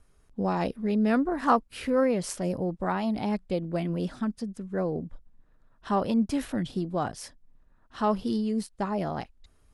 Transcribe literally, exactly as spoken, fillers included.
Why, remember how curiously O'Brien acted when we hunted the robe, how indifferent he was, how he used dialect.